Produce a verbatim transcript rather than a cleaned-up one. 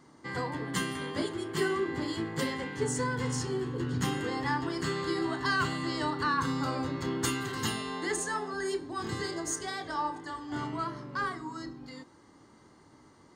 Oh, make me go weak with a kiss on the cheek. When I'm with you, I feel at home. There's only one thing I'm scared of, don't know what I would do.